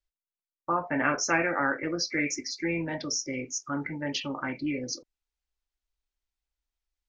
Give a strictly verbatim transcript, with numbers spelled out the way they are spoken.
Often, outsider art illustrates extreme mental states, unconventional ideas,